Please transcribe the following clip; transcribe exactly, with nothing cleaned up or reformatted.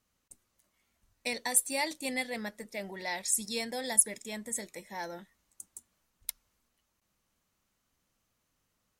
El hastial tiene remate triangular, siguiendo las vertientes del tejado.